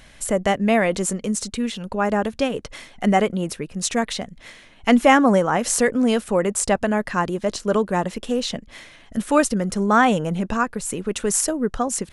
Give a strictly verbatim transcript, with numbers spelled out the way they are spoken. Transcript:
said that marriage is an institution quite out of date and that it needs reconstruction. And family life certainly afforded Stepan Arkadyevitch little gratification, and forced him into lying and hypocrisy which was so repulsive